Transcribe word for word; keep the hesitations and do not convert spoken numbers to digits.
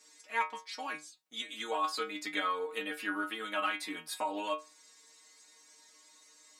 app of choice. You, you also need to go, and if you're reviewing on iTunes, follow up